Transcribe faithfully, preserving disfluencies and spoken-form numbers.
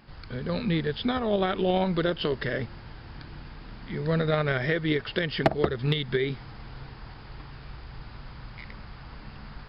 I don't need it. It's not all that long, but that's okay. You run it on a heavy extension cord if need be.